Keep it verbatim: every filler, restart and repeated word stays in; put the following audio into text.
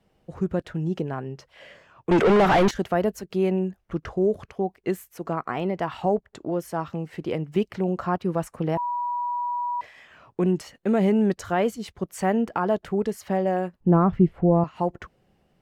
auch Hypertonie genannt. Und um noch einen Schritt weiter zu gehen, Bluthochdruck ist sogar eine der Hauptursachen für die Entwicklung kardiovaskulärer. Und immerhin mit dreißig Prozent aller Todesfälle nach wie vor Haupt